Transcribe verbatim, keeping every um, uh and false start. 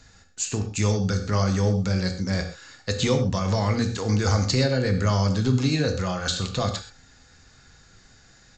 stort jobb, ett bra jobb eller ett, ett jobb bara vanligt. Om du hanterar det bra, då blir det ett bra resultat.